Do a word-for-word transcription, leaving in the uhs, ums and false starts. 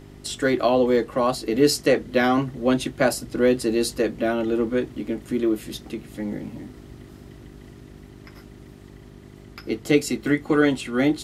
straight all the way across. It is stepped down. Once you pass the threads, it is stepped down a little bit. You can feel it if you stick your finger in here. It takes a three quarter inch wrench